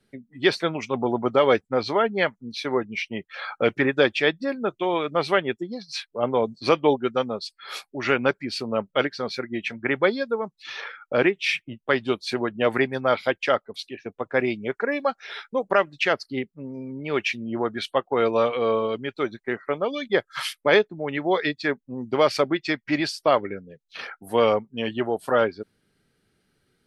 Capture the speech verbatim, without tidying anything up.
Если нужно было бы давать название сегодняшней передачи отдельно, то название-то есть, оно задолго до нас уже написано Александром Сергеевичем Грибоедовым. Речь пойдет сегодня о временах очаковских и покорения Крыма. Ну, правда, Чацкий не очень его беспокоила методика и хронология, поэтому у него эти два события переставлены в его фразе.